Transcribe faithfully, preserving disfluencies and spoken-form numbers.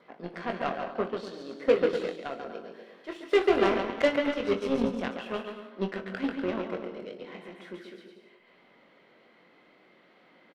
你看到的，或者是你特意选到的那个，就是最后来跟跟这个经理讲说，你可不可以不要跟着那个女孩子出去？